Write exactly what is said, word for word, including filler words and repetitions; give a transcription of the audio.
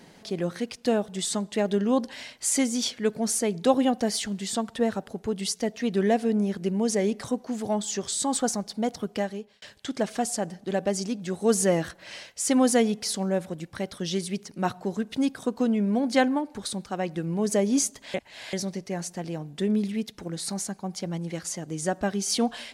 qui est le recteur du sanctuaire de Lourdes, saisit le conseil d'orientation du sanctuaire à propos du statut et de l'avenir des mosaïques recouvrant sur cent soixante mètres carrés toute la façade de la basilique du Rosaire. Ces mosaïques sont l'œuvre du prêtre jésuite Marco Rupnik, reconnu mondialement pour son travail de mosaïste. Elles ont été installées en deux mille huit pour le cent cinquantième anniversaire des apparitions,